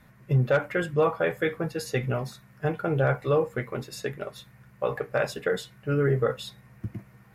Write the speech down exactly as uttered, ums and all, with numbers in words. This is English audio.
Inductors block high-frequency signals and conduct low-frequency signals, while capacitors do the reverse.